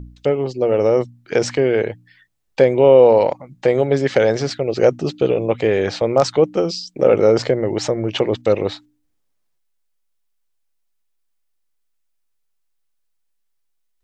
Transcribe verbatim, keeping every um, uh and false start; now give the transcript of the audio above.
pero pues, la verdad es que tengo, tengo mis diferencias con los gatos, pero en lo que son mascotas, la verdad es que me gustan mucho los perros.